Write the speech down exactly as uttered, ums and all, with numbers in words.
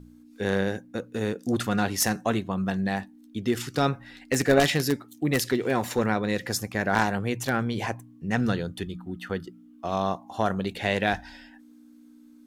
ö, ö, útvonal, hiszen alig van benne időfutam. Ezek a versenyzők úgy néz ki, hogy olyan formában érkeznek erre a három hétre, ami hát nem nagyon tűnik úgy, hogy a harmadik helyre